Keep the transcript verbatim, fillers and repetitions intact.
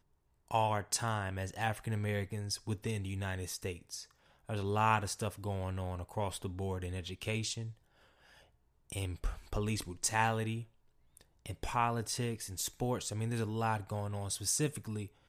our time as African Americans within the United States. There's a lot of stuff going on across the board in education, in p- police brutality, in politics, in sports. I mean, there's a lot going on specifically